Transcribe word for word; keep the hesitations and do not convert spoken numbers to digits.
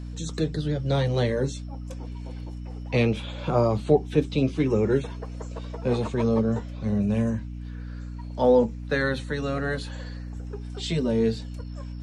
which is good because we have nine layers and uh, four, fifteen freeloaders. There's a freeloader there and there. All of there is freeloaders. She lays